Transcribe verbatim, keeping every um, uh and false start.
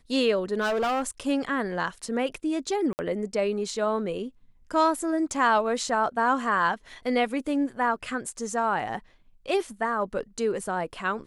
Yield, and I will ask King Anlaf to make thee a general in the Danish army. Castle and tower shalt thou have, and everything that thou canst desire, if thou but do as I count